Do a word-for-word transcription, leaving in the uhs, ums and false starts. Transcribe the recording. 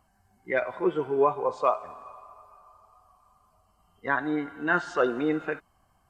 يأخذه وهو صائم، يعني ناس صايمين